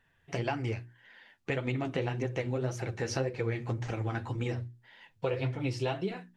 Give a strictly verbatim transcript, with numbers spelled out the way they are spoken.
Tailandia, pero mínimo en Tailandia tengo la certeza de que voy a encontrar buena comida. Por ejemplo, en Islandia